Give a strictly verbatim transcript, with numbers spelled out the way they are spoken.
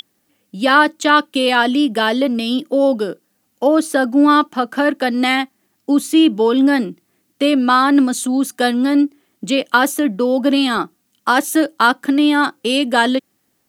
या झाके आह्ली गल्ल नेईं होग ओह् सगुआं फखर कन्नै उस्सी बोलङन ते मान मसूस करङन जे अस डोगरे आं अस आखने आं एह् गल्ल